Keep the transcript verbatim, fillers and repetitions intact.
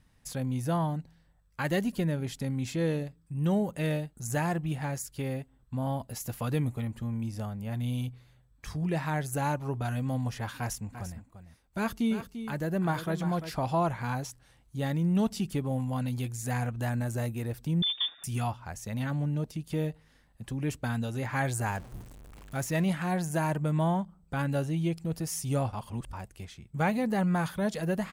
کسر میزان عددی که نوشته میشه نوع ضربی هست که ما استفاده میکنیم تو میزان، یعنی طول هر ضرب رو برای ما مشخص میکنه. وقتی, وقتی عدد مخرج ما چهار هست، یعنی نوتی که به عنوان یک ضرب در نظر گرفتیم سیاه هست، یعنی همون نوتی که طولش به اندازه هر ضرب بود. پس یعنی هر ضرب ما به اندازه یک نوت سیاه خروج خواهد کشید. و اگر در مخرج عدد